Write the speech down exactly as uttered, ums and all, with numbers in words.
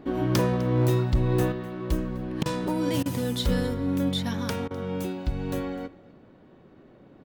无力的挣扎。